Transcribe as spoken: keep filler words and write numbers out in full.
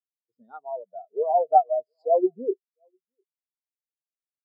I'm all about. We're all about righteousness. That's all we do.